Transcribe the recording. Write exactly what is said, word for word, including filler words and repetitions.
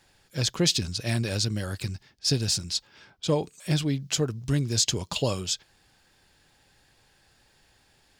as Christians and as American citizens. So as we sort of bring this to a close,